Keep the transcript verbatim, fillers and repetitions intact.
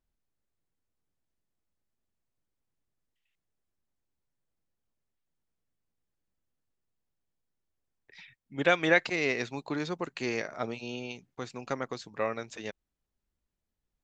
Mira, mira que es muy curioso porque a mí pues nunca me acostumbraron a enseñar